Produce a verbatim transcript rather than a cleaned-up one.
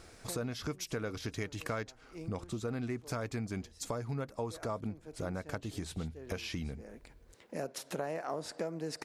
Auch seine schriftstellerische Tätigkeit, noch zu seinen Lebzeiten sind zweihundert Ausgaben seiner Katechismen erschienen. Er hat drei Ausgaben des